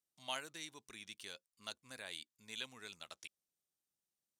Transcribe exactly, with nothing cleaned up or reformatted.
മഴദൈവ പ്രീതിക്ക് നഗ്നരായി നിലമുഴൽ നടത്തി.